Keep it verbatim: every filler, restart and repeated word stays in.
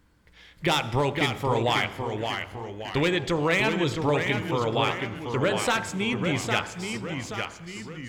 got broken got for, broken a while, for a while, for a while. The way that Duran was broken for a while. The Red Sox need these guys.